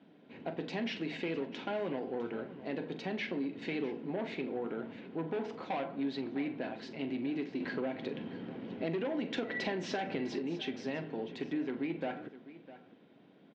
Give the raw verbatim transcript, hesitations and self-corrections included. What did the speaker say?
A potentially fatal Tylenol order and a potentially fatal morphine order were both caught using readbacks and immediately corrected. And it only took ten seconds in each example to do the readback